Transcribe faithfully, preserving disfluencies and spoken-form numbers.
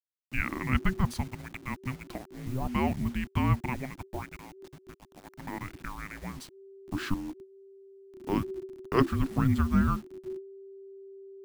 Yeah, and I think that's something we can definitely talk more about in the deep dive, but I wanted to bring it up because we were talking about it here anyways, for sure. But after the friends are there,